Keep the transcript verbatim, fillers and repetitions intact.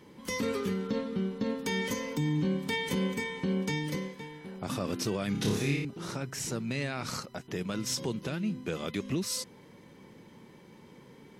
אחר הצהריים טובים, חג שמח, אתם על ספונטני ברדיו פלוס.